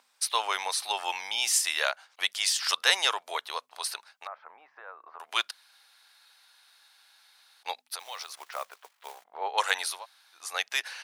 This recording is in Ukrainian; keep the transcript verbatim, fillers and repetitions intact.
використовуємо слово «місія» в якійсь щоденній роботі, от, допустим, наша місія – зробити, ну, це може звучати, тобто організувати, знайти